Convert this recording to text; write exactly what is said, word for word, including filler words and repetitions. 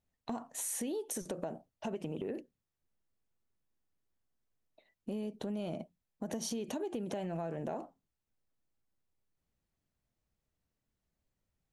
あ、スイーツとか食べてみる？えーとね、私食べてみたいのがあるんだ。